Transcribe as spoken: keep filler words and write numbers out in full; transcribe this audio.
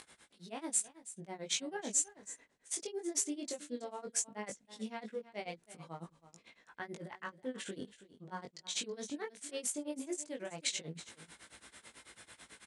Yes, there she was, sitting on a seat of logs that he had repaired for her under the apple tree, but she was not facing in his direction.